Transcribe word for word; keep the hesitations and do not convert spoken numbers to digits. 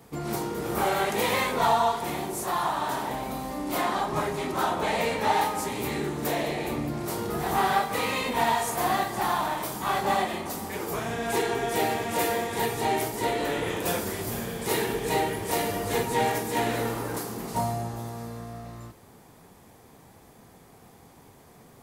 Burning love inside, yeah, I'm working my way back to you, babe. The happiness that died, I let it get away. Do, do, do, do, do, do. Every day. Do, do, do, do, do, do.